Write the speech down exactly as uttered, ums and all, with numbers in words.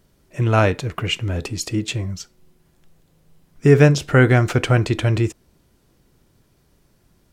in light of Krishnamurti's teachings. The events program for twenty twenty-three.